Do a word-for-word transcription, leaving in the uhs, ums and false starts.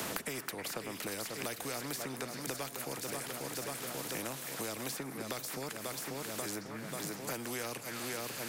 eight or seven players. Like we are missing the, the back four, the back four, the back four. You know, we are missing the back four, back four, and we are and we are.